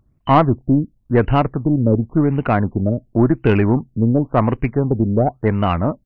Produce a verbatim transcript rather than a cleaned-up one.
ആ വ്യക്തി യഥാർത്ഥത്തിൽ മരിച്ചുവെന്ന് കാണിക്കുന്ന ഒരു തെളിവും നിങ്ങൾ സമർപ്പിക്കേണ്ടതില്ല എന്നാണ്